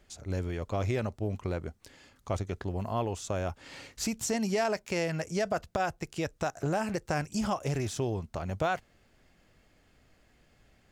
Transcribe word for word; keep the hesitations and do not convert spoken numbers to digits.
levy, joka on hieno punk-levy kahdeksankymmentäluvun alussa. Ja sitten sen jälkeen jäbät päättikin, että lähdetään ihan eri suuntaan. Ja